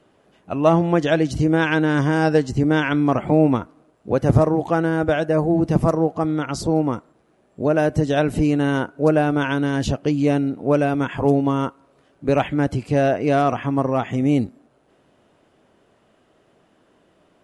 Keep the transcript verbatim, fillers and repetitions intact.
اللهم اجعل اجتماعنا هذا اجتماعا مرحوما وتفرقنا بعده تفرقا معصوما، ولا تجعل فينا ولا معنا شقيا ولا محروما برحمتك يا أرحم الراحمين.